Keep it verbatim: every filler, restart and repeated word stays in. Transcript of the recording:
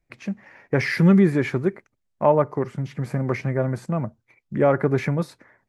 için. Ya şunu biz yaşadık. Allah korusun hiç kimsenin başına gelmesin ama bir arkadaşımız